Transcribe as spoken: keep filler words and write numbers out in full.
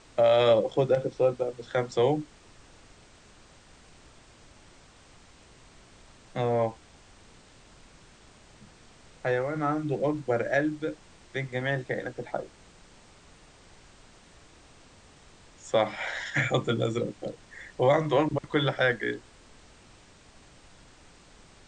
آه خد آخر سؤال بقى في الخمسة أهو. اه حيوان عنده أكبر قلب بين جميع الكائنات الحية. صح. الحوت الأزرق فعلا. هو عنده أكبر كل حاجة.